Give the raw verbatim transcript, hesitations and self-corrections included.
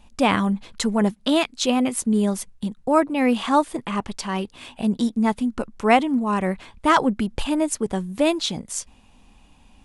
down to one of Aunt Janet's meals in ordinary health and appetite and eat nothing but bread and water, that would be penance with a vengeance.